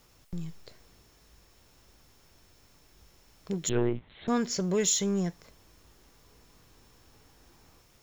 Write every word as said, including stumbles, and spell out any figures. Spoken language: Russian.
нет. джой солнца больше нет.